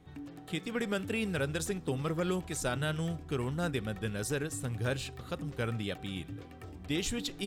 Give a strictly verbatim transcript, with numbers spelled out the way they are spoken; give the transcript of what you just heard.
ਖੇਤੀਬਾੜੀ ਮੰਤਰੀ ਨਰਿੰਦਰ ਸਿੰਘ ਤੋਮਰ ਵੱਲੋਂ ਕਿਸਾਨਾਂ ਨੂੰ ਕੋਰੋਨਾ ਦੇ ਮੱਦੇਨਜ਼ਰ ਸੰਘਰਸ਼ ਖਤਮ ਕਰਨ ਦੀ ਅਪੀਲ। ਦੇਸ਼ ਵਿੱਚ